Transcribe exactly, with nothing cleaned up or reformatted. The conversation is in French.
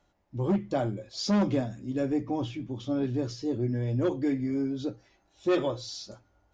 Brutal, sanguin, il avait conçu pour son adversaire une haine orgueilleuse, féroce.